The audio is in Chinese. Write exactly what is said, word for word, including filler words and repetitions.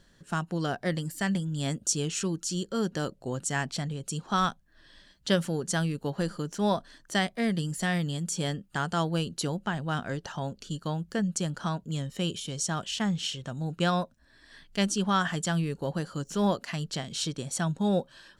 发布了二零三零年结束饥饿的国家战略计划。政府将与国会合作，在二零三二年前达到为九百万儿童提供更健康免费学校膳食的目标。该计划还将与国会合作开展试点项目，